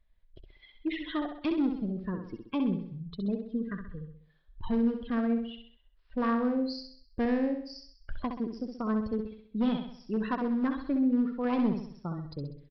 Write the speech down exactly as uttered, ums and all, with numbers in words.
You should have anything you fancy, anything to make you happy. Pony carriage, flowers, birds, pleasant society. Yes, you have enough in you for any society.